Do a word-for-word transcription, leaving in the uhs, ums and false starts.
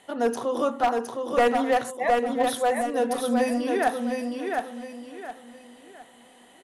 notre repas, notre repas d'anniversaire, d'anniversaire, choisi notre menu, notre menu.